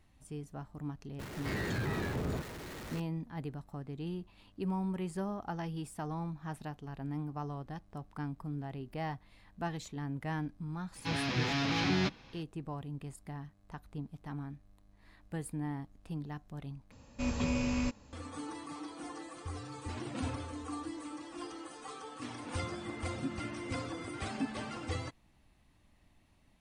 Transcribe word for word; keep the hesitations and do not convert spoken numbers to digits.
Aziz va hurmatli tinglovchilar, men Adiba Qodiriy Imom Rizo alayhissalom hazratlarining valodat topgan kunlariga bag'ishlangan maxsus e'tiboringizga taqdim etaman. Bizni tinglab boring.